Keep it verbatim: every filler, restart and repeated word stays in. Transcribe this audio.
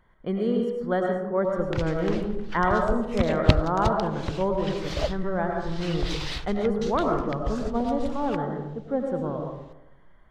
In these pleasant courts of learning, Allison Fair arrived on a golden September afternoon, and was warmly welcomed by Miss Harlan, the principal.